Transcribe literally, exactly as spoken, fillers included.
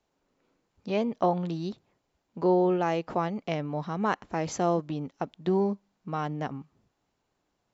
Ian Ong Li, Goh Lay Kuan and Muhamad Faisal Bin Abdul Manap